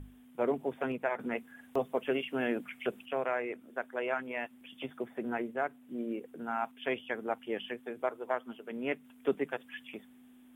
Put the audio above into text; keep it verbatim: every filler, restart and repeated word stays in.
warunków sanitarnych. Rozpoczęliśmy już przedwczoraj zaklejanie przycisków sygnalizacji na przejściach dla pieszych. To jest bardzo ważne, żeby nie dotykać przycisków.